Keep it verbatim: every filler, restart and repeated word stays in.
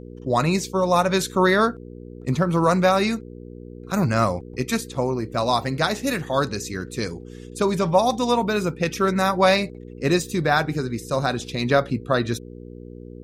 twenties for a lot of his career in terms of run value. I don't know. It just totally fell off. And guys hit it hard this year too. So he's evolved a little bit as a pitcher in that way. It is too bad because if he still had his changeup, he'd probably just